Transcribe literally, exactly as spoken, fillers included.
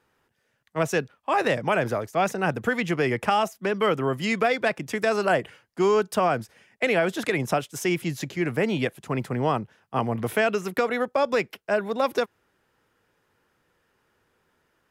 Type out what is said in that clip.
And I said, hi there, my name's Alex Dyson. I had the privilege of being a cast member of the Review Bay back in two thousand eight. Good times. Anyway, I was just getting in touch to see if you'd secured a venue yet for twenty twenty-one. I'm one of the founders of Comedy Republic and would love to...